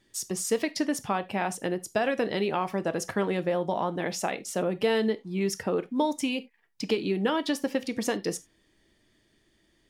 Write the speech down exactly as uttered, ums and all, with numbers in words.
specific to this podcast, and it's better than any offer that is currently available on their site. So again, use code MULTI to get you not just the fifty percent discount,